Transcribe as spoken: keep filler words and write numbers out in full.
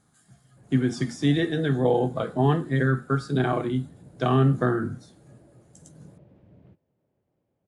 He was succeeded in the role by on-air personality Don Burns.